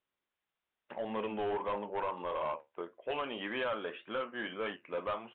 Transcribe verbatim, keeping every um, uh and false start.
Onların doğurganlık oranları arttı. Koloni gibi yerleştiler, büyüdüler, gittiler. Ben bu